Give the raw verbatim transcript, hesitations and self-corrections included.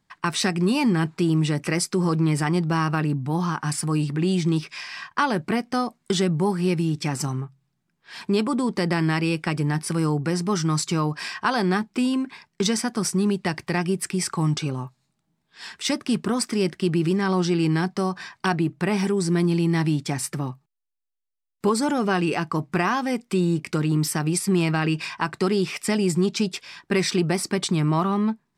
Avšak nie nad tým, že trestuhodne zanedbávali Boha a svojich blížnych, ale preto, že Boh je víťazom. Nebudú teda nariekať nad svojou bezbožnosťou, ale nad tým, že sa to s nimi tak tragicky skončilo. Všetky prostriedky by vynaložili na to, aby prehru zmenili na víťazstvo. Pozorovali, ako práve tí, ktorým sa vysmievali a ktorých chceli zničiť, prešli bezpečne morom